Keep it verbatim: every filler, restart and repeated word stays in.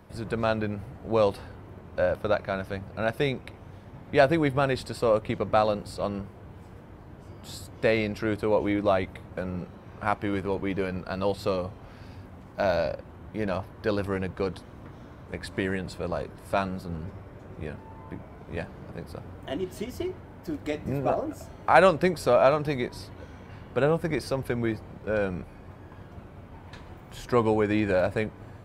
It's a demanding world uh, for that kind of thing. And I think, yeah, I think we've managed to sort of keep a balance on staying true to what we like and happy with what we do, and, and also, uh, you know, delivering a good experience for like fans and, you know, yeah, I think so. And it's easy to get this balance? I don't think so. I don't think it's, but I don't think it's something we um, struggle with either. I think